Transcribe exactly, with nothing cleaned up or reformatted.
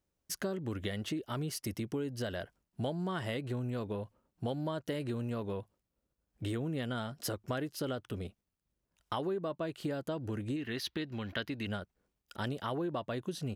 आयजकाल भुरग्यांची आमी स्थिती पळयत जाल्यार, मम्मा हें घेवन यो गो, मम्मा तें घेवन यो गो. घेवून येना, झक मारीत चलात तुमी. आवय बापायक हीं आतां भुरगीं रेस्पेद म्हणटा ती दिनात. आनी आवय बापायकूच न्ही